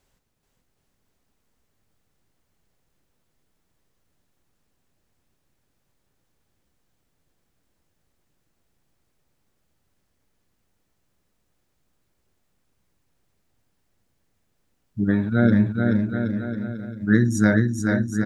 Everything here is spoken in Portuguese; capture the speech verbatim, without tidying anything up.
Pois é, pois é, pois é.